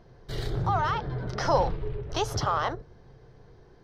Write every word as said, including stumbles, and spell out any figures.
All right, cool. This time,